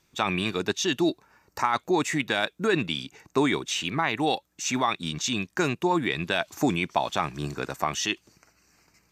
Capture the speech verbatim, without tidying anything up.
让名额的制度，他过去的论理都有其脉络，希望引进更多元的妇女保障名额的方式。